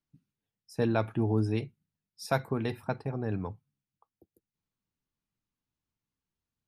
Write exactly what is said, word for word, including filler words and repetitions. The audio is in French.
Celle-là plus rosée, s'accolaient fraternellement.